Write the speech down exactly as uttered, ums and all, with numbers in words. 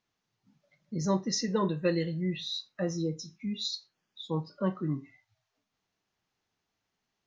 Les antécédents de Valerius Asiaticus sont inconnus.